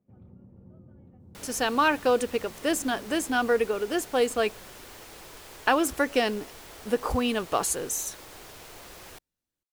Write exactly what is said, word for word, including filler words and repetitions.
to San Marco to pick up this this number to go to this place. Like, I was freaking the queen of buses.